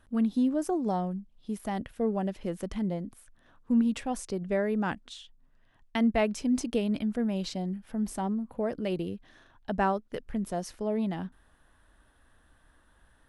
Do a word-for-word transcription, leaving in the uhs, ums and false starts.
When he was alone, he sent for one of his attendants, whom he trusted very much, and begged him to gain information from some court lady about the Princess Florina.